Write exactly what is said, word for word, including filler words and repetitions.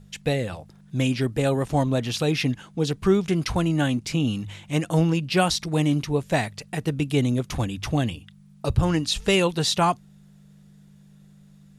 bail. Major bail reform legislation was approved in twenty nineteen and only just went into effect at the beginning of twenty twenty. Opponents failed to stop